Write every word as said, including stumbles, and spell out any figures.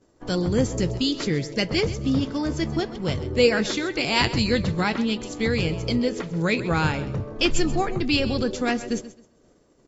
The list of features that this vehicle is equipped with. They are sure to add to your driving experience in this great ride. It's important to be able to trust this